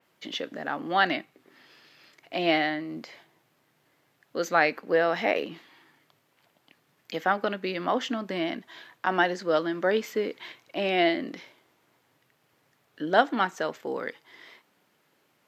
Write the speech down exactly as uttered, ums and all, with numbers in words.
relationship that I wanted. And was like, well, hey, if I'm going to be emotional, then I might as well embrace it and love myself for it.